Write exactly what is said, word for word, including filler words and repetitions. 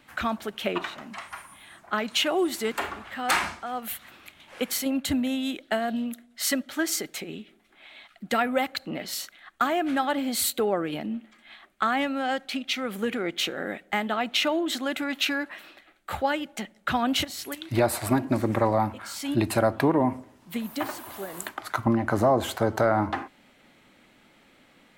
complication. I chose it because of, it seemed to me, um, simplicity, directness. I am not a historian. I am a teacher of literature, and I chose literature quite consciously. Я сознательно выбрала литературу, поскольку мне казалось, что это